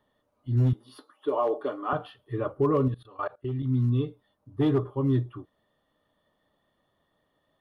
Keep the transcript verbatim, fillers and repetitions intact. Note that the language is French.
Il n'y disputera aucun match et la Pologne sera éliminée dès le premier tour.